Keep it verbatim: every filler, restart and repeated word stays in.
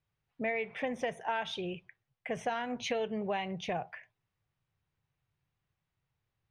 married Princess Ashi, Khansang Chodron Wangchuck.